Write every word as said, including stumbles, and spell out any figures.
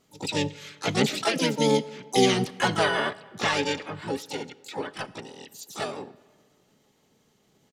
between Adventures by Disney and other guided or hosted tour companies. So